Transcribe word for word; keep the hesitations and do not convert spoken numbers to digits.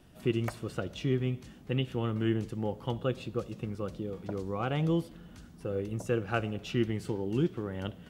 fittings for, say, tubing. Then if you want to move into more complex, you've got your things like your, your right angles. So instead of having a tubing sort of loop around,